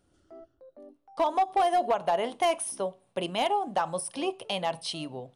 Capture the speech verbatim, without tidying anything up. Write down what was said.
¿Cómo puedo guardar el texto? Primero damos clic en Archivo.